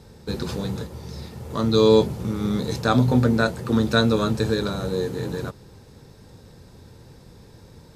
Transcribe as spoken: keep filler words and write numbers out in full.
de tu fuente. Cuando mmm, estábamos comentando antes de la... De, de, de la